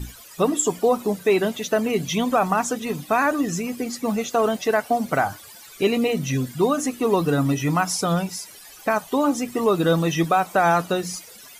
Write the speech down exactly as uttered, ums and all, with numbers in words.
Vamos supor que um feirante está medindo a massa de vários itens que um restaurante irá comprar. Ele mediu doze quilogramas de maçãs, quatorze quilogramas de batatas,